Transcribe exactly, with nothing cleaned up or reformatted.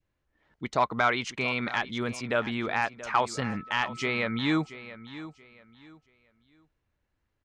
We talk about each game at U N C W, at Towson, and at J M U.